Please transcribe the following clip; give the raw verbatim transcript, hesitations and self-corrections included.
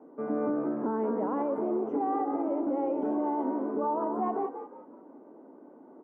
Kind eyes in trepidation, whatever.